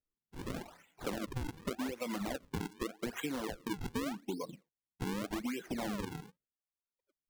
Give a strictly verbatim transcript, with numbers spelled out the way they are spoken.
Com el que s'havia demanat que fossin a la cultura, no volia finalment.